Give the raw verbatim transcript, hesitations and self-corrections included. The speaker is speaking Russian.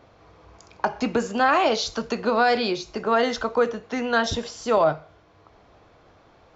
А ты бы знаешь, что ты говоришь? Ты говоришь какой-то ты наше все.